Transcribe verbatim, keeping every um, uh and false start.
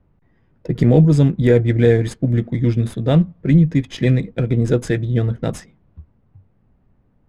Таким образом, я объявляю Республику Южный Судан принятой в члены Организации Объединенных Наций.